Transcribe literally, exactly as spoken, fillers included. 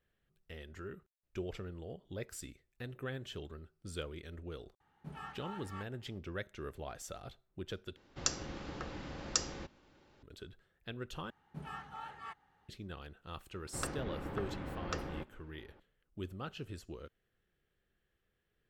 Andrew, daughter-in-law Lexi, and grandchildren Zoe and Will. John was managing director of Lysart, which at the limited, and retired in nineteen eighty-nine after a stellar thirty-five year career, with much of his work